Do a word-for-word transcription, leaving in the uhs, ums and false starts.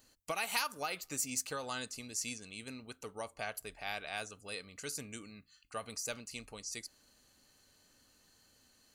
But I have liked this East Carolina team this season, even with the rough patch they've had as of late. I mean, Tristan Newton dropping seventeen point six